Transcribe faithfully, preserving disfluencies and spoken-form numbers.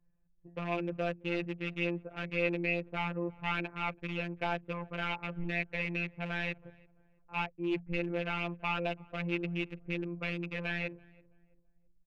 Dawn the chase begins again में शाहरुख खान और प्रियंका चोपड़ा अभिनय कयने छलथि आ ई फिल्म रामपालक पहिल हिट फिल्म बनि गेलनि।